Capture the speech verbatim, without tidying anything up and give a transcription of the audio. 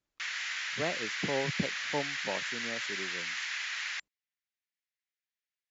Where is Toh Teck Home for Senior Citizens?